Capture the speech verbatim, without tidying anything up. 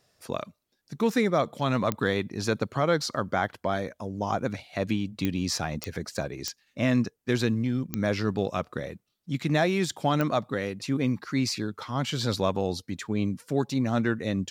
flow. The cool thing about Quantum Upgrade is that the products are backed by a lot of heavy-duty scientific studies, and there's a new measurable upgrade. You can now use Quantum Upgrade to increase your consciousness levels between fourteen hundred and